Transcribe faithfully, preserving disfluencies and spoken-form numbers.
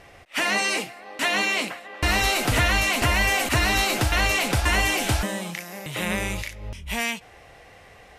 Hey, hey, hey, hey, hey, hey, hey, hey, hey, hey.